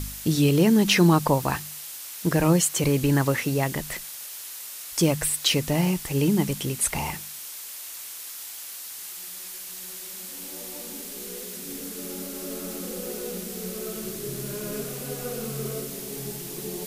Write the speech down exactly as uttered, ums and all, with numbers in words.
Елена Чумакова. «Гроздь рябиновых ягод». Текст читает Лина Ветлицкая.